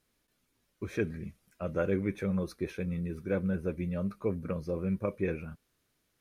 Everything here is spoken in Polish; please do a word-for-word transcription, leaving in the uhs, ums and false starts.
Usiedli, a Darek wyciągnął z kieszeni niezgrabne zawiniątko w brązowym papierze.